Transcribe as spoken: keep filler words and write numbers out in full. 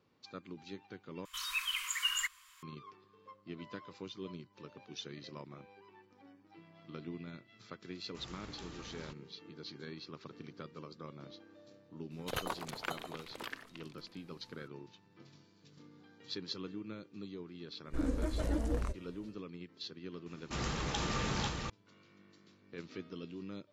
ha estat l'objecte que l'home nit i evitar que fos la nit la que posseís l'home. La lluna fa créixer els mars i els oceans i decideix la fertilitat de les dones, l'humor dels inestables i el destí dels crèduls. Sense la lluna no hi hauria serenates i la llum de la nit seria la d'una lluna. Hem fet de la lluna